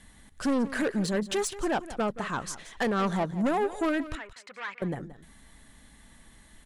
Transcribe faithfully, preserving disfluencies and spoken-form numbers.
Green curtains are just put up throughout the house, and I'll have no horrid pipes to blacken them.